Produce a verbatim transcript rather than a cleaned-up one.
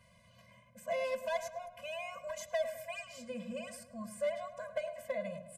faz com que os perfis de risco sejam também diferentes.